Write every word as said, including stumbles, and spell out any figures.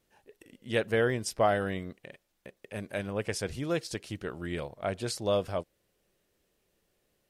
yet very inspiring. And, and like I said, he likes to keep it real. I just love how